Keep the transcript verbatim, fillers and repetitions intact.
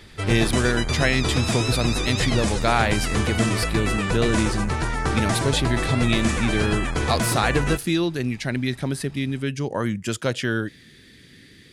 is we're trying to focus on these entry-level guys and give them the skills and abilities, and you know, especially if you're coming in either outside of the field and you're trying to become a safety individual, or you just got your